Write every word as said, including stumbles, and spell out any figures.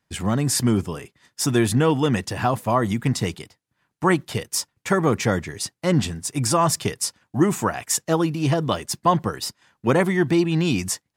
is running smoothly, so there's no limit to how far you can take it. Brake kits, turbochargers, engines, exhaust kits, roof racks, L E D headlights, bumpers, whatever your baby needs,